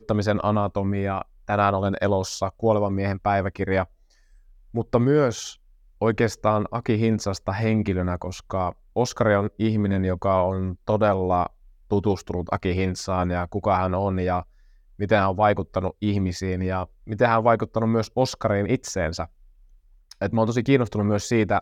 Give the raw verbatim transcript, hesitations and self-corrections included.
anatomia, Tänään olen elossa, Kuolevan miehen päiväkirja, mutta myös oikeastaan Aki Hintsasta henkilönä, koska Oskari on ihminen, joka on todella tutustunut Aki Hintsaan ja kuka hän on ja miten hän on vaikuttanut ihmisiin ja miten hän on vaikuttanut myös Oskariin itseensä. Et mä oon tosi kiinnostunut myös siitä,